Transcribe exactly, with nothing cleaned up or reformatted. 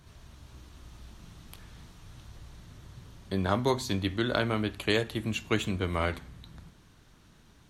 In Hamburg sind die Mülleimer mit kreativen Sprüchen bemalt.